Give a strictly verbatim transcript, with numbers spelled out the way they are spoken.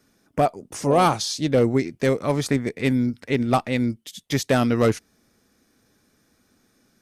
But for yeah. us, you know, we there obviously in in in just down the road